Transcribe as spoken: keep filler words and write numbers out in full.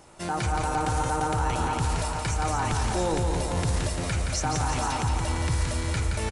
Вставай, вставай, вставай.